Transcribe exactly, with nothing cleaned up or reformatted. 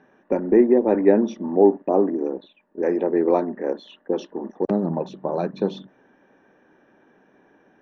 També hi ha variants molt pàl·lides, gairebé blanques, que es confonen amb els pelatges